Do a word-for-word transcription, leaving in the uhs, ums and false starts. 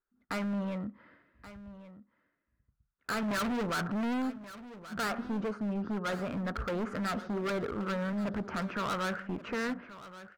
I mean, I mean, I know he loved me, but he just knew he wasn't in the place and that he would ruin the potential of our future